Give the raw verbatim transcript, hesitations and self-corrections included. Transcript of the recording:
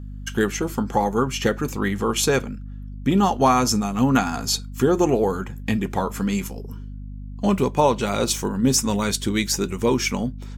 Scripture from Proverbs chapter three, verse seven. Be not wise in thine own eyes, fear the Lord, and depart from evil. I want to apologize for missing the last two weeks of the devotional.